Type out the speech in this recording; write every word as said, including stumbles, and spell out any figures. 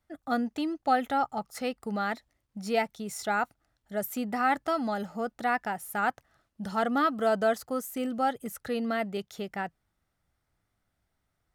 अन्तिमपल्ट अक्षय कुमार, ज्याकी श्राफ र सिद्धार्थ मल्होत्राका साथ धर्मा ब्रदर्सको सिल्वर स्क्रिनमा देखिएका।